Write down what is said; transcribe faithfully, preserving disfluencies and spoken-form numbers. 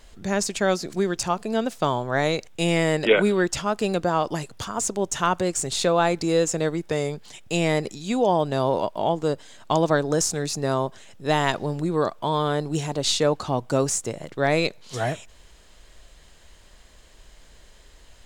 Pastor Charles, we were talking on the phone, right? And yeah. we were talking about like possible topics and show ideas and everything. And you all know, all the all of our listeners know that when we were on, we had a show called Ghosted, right? Right.